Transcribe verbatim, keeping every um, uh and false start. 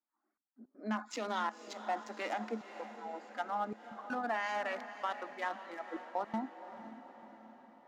Nazionale, ceh penso che anche tu lo conosca, no, Nicolò Re, re di Napoleone.